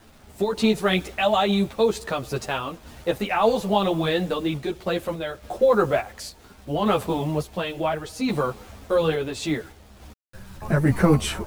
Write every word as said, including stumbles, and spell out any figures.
fourteenth ranked L I U Post comes to town. If the Owls want to win, they'll need good play from their quarterbacks, one of whom was playing wide receiver earlier this year. Every coach